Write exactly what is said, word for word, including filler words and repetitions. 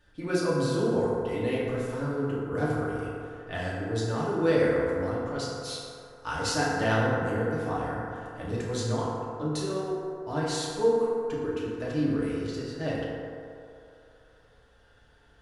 He was absorbed in a profound reverie, and was not aware of my presence. I sat down near the fire, and it was not until I spoke to Bridget that he raised his head.